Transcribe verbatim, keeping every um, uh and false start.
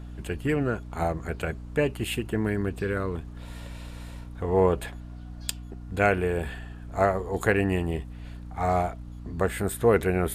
результативно. А это опять ищите мои материалы. Вот. Далее о укоренении. А большинство, это